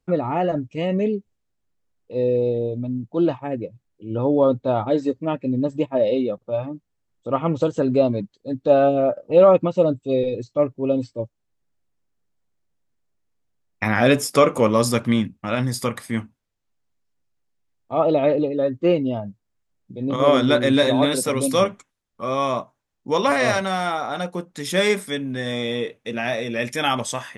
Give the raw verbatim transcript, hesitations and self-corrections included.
عامل عالم كامل آه، من كل حاجة، اللي هو انت عايز يقنعك ان الناس دي حقيقية، فاهم؟ بصراحة مسلسل جامد. انت ايه رأيك مثلا في ستارك ولانستر؟ يعني عائلة ستارك ولا قصدك مين؟ على انهي ستارك فيهم؟ اه الع- العيلتين يعني، بالنسبة اه لا لا للصراعات اللي لانستر كانت بينهم. وستارك. اه والله اه. انا انا كنت شايف ان الع... العيلتين على صح.